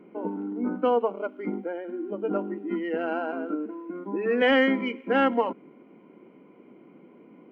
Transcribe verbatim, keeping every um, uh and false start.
Todos repiten lo del oficial. Le guisamos